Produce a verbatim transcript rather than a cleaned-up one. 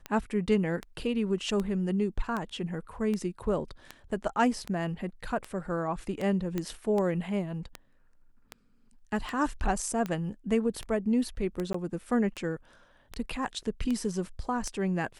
After dinner, Katie would show him the new patch in her crazy quilt that the Iceman had cut for her off the end of his four-in-hand. At half past seven, they would spread newspapers over the furniture to catch the pieces of plastering that